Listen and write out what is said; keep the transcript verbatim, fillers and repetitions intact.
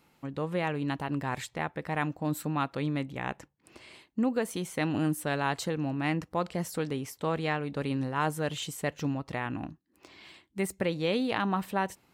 Moldovei, a lui Nathan Garștea, pe care am consumat-o imediat. Nu găsisem însă la acel moment podcastul de istoria lui Dorin Lazăr și Sergiu Motreanu. Despre ei am aflat